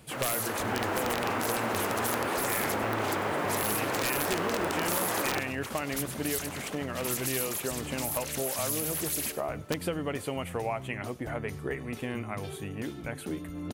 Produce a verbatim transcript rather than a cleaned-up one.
subscribers to be and you're finding this video interesting or other videos here on the channel helpful, I really hope you'll subscribe. Thanks everybody so much for watching. I hope you have a great weekend. I will see you next week.